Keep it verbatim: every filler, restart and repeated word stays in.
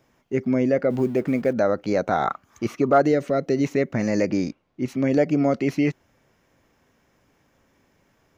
एक महिला का भूत देखने का दावा किया था। इसके बाद यह अफवाह तेजी से फैलने लगी। इस महिला की मौत इसी